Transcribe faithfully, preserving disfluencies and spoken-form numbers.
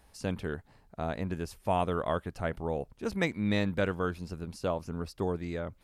center uh, into this father archetype role. Just make men better versions of themselves and restore the uh,